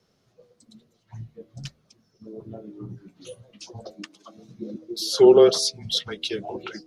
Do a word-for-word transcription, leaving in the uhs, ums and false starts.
Solar seems like a good report.